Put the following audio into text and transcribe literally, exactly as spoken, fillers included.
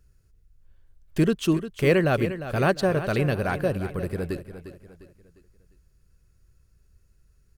திருச்சூர் கேரளாவின் கலாச்சார தலைநகராக அறியப்படுகிறது.